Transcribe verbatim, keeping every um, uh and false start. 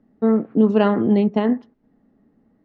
No verão, nem tanto.